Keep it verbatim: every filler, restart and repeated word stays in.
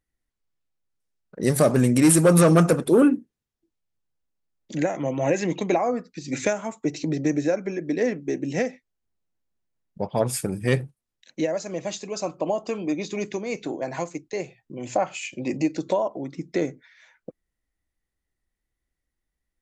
ينفع بالانجليزي برضه زي ما انت بتقول؟ لا، ما ما هو لازم يكون بالعربي، بس فيها حرف بت- ب- ب- بيتقال بال- بالايه ب- بالهاء. بحرف اله. يعني مثلا ما ينفعش تقول مثلا طماطم بيجي تقول توميتو، يعني حرف التاء ما ينفعش، دي, دي تطاء ودي التاء.